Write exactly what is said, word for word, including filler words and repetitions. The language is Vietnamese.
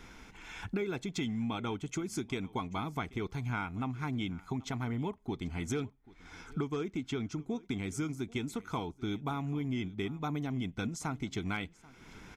Đây là chương trình mở đầu cho chuỗi sự kiện quảng bá vải thiều Thanh Hà năm hai nghìn không trăm hai mươi mốt của tỉnh Hải Dương. Đối với thị trường Trung Quốc, tỉnh Hải Dương dự kiến xuất khẩu từ ba mươi nghìn đến ba mươi lăm nghìn tấn sang thị trường này.